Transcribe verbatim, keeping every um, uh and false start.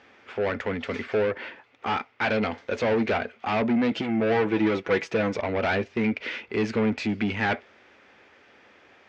for in twenty twenty-four. Uh, I don't know. That's all we got. I'll be making more videos, breakdowns on what I think is going to be happening